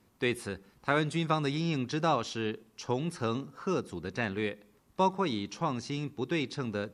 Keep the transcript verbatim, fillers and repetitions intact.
对此，台湾军方的因应之道是重层吓阻的战略，包括以创新不对称的